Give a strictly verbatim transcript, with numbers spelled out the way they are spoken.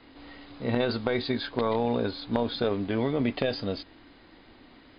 It has a basic scroll, as most of them do. We're going to be testing this.